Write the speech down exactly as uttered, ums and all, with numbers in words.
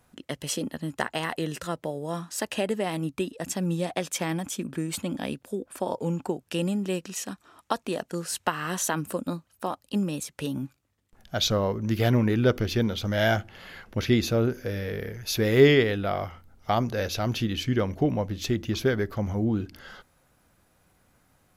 af patienterne, der er ældre borgere, så kan det være en idé at tage mere alternative løsninger i brug for at undgå genindlæggelser og derved spare samfundet for en masse penge. Altså, vi kan have nogle ældre patienter, som er måske så øh, svage eller ramt af samtidig sygdom, komorbiditet, de er svært ved at komme herud.